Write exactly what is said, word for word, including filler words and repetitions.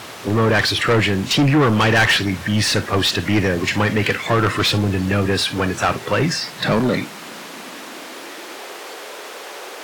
remote access Trojan, TeamViewer might actually be supposed to be there, which might make it harder for someone to notice when it's out of place. Totally.